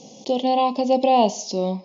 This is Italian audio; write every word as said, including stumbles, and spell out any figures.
Tornerò a casa presto.